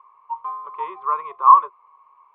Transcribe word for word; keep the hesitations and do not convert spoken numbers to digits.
Okay, he's writing it down. It's